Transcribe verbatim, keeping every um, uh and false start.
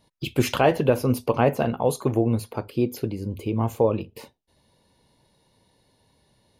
Ich bestreite, dass uns bereits ein ausgewogenes Paket zu diesem Thema vorliegt.